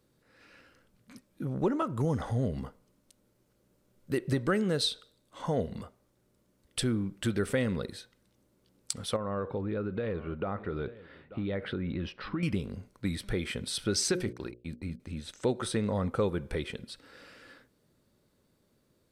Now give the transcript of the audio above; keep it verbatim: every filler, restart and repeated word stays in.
What about going home? They, they bring this home to to their families. I saw an article the other day. There was a doctor that he actually is treating these patients specifically. He, he, he's focusing on COVID patients.